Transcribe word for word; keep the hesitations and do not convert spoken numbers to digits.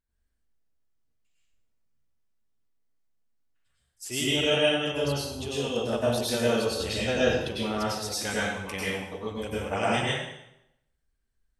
Sí, yo realmente no escucho tanta música de los ochenta, escucho más música como que un poco contemporánea.